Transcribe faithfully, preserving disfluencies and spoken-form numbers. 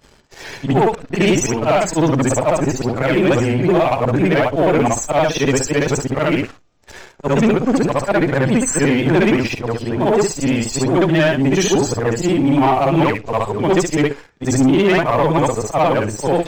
Его третьего удар службы безопасности Украины заявила о подрыве опоры моста через Керченский пролив. Владимир Путин поставил традиции и предыдущие плохие новости, сегодня не решился пройти мимо одной плохой новости изменения оборонного состава лесов